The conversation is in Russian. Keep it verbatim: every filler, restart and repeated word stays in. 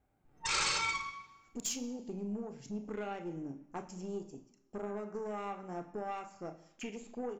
Почему ты не можешь неправильно ответить? Правоглавная Пасха через сколько